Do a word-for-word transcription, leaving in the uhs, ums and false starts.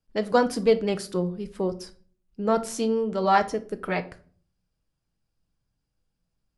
They've gone to bed next door, he thought, not seeing the light at the crack.